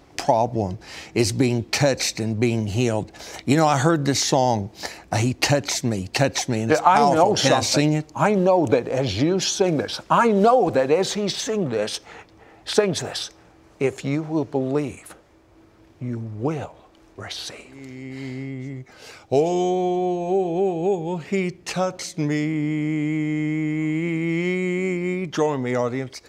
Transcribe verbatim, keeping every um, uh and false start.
problem is being touched and being healed. You know, I heard this song, uh, He Touched Me, Touched Me, and it's I powerful. Know Can something. I sing it? I know that as you sing this, I know that as he sing this, sings this, if you will believe, you will receive. Oh, He touched me. Join me, audience.